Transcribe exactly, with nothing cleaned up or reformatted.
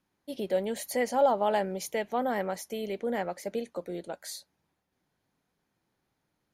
Pigid on just see salavalem, mis teeb vanaema stiili põnevaks ja pilku püüdvaks.